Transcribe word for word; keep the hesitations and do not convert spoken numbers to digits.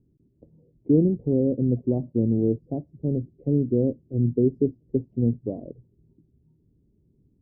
Joining Correa and McLaughlin were saxophonist Kenny Garrett and bassist Christian McBride.